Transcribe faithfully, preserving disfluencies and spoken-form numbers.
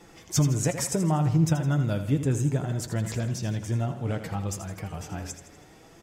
Zum sechsten Mal hintereinander wird der Sieger eines Grand Slams Jannik Sinner oder Carlos Alcaraz heißen.